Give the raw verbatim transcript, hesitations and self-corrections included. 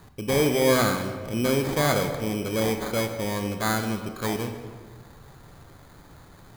The day wore on, and no shadow seemed to lay itself along the bottom of the crater.